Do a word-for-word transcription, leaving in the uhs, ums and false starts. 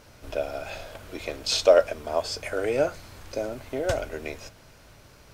And, uh, we can start a mouse area down here underneath